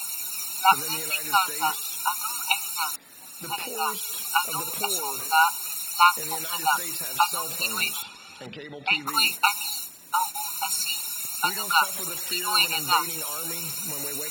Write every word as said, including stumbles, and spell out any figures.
within the United States. The poorest of the poor in the United States have cell phones and cable T V. We don't suffer the fear of an invading army when we wake